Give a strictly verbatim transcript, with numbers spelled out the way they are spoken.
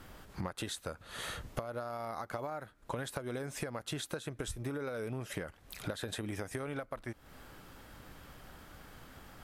machista. Para acabar con esta violencia machista es imprescindible la denuncia, la sensibilización y la participación